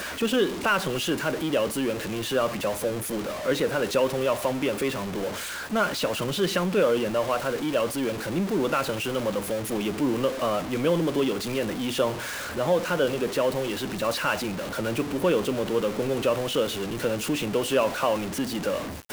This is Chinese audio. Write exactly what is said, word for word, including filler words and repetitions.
就是大城市它的医疗资源肯定是要比较丰富的，而且它的交通要方便非常多。那小城市相对而言的话，它的医疗资源肯定不如大城市那么的丰富，也不如那呃也没有那么多有经验的医生，然后它的那个交通也是比较差劲的，可能就不会有这么多的公共交通设施，你可能出行都是要靠你自己的